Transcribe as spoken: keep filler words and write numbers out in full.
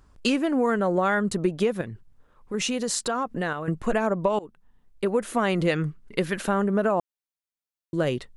Even were an alarm to be given, were she to stop now and put out a boat, it would find him, if it found him at all, late.